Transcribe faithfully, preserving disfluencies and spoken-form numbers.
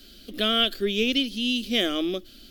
God created he him